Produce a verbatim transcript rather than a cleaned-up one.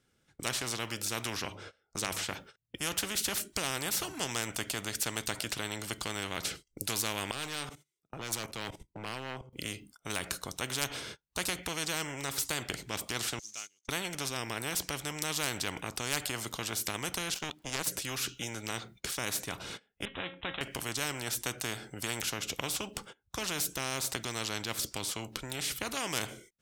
Da się zrobić za dużo. Zawsze. I oczywiście w planie są momenty, kiedy chcemy taki trening wykonywać. Do załamania, ale za to mało i lekko. Także, tak jak powiedziałem na wstępie, chyba w pierwszym zdaniu, trening do załamania jest pewnym narzędziem, a to jak je wykorzystamy, to jest już inna kwestia. I tak, tak jak powiedziałem, niestety większość osób korzysta z tego narzędzia w sposób nieświadomy.